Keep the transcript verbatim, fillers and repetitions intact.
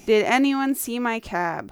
Did anyone see my cab?